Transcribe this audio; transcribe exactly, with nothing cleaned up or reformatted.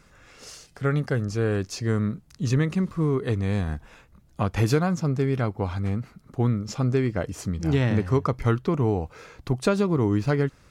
그러니까 이제 지금 이재명 캠프에는 어, 대전한 선대위라고 하는 본 선대위가 있습니다. 예. 근데 그것과 별도로 독자적으로 의사결